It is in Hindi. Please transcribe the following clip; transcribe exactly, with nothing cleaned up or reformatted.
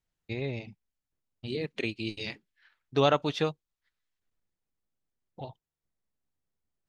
ये ये ट्रिकी है। दोबारा पूछो। ओ,